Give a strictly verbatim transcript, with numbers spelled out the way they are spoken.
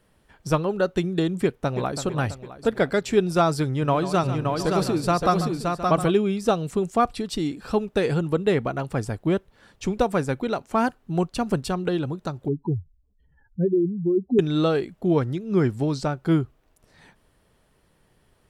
rằng ông đã tính đến việc tăng lãi suất này. Tất cả các chuyên gia dường như nói rằng như nói sẽ có sự gia tăng. Bạn phải lưu ý rằng phương pháp chữa trị không tệ hơn vấn đề bạn đang phải giải quyết. Chúng ta phải giải quyết lạm phát, một trăm phần trăm đây là mức tăng cuối cùng. Hãy đến với quyền lợi của những người vô gia cư.